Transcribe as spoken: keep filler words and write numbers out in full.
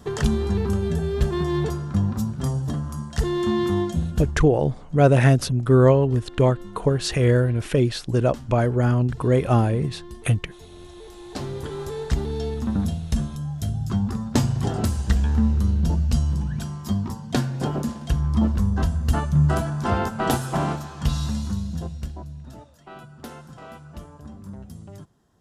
A tall, rather handsome girl with dark, coarse hair and a face lit up by round gray eyes entered.